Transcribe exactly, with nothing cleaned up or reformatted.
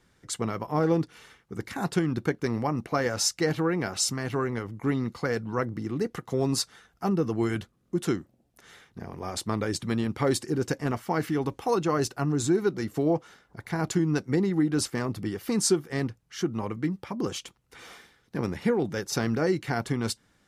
Win over Ireland, with a cartoon depicting one player scattering a smattering of green-clad rugby leprechauns under the word utu. Now, in last Monday's Dominion Post, editor Anna Fifield apologised unreservedly for a cartoon that many readers found to be offensive and should not have been published. Now, in the Herald that same day, cartoonist